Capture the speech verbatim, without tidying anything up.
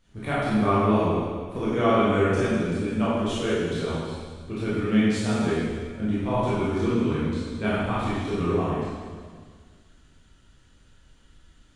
The captain bowed low, for the guard and their attendants did not prostrate themselves, but had remained standing, and departed with his underlings down a passage to the right.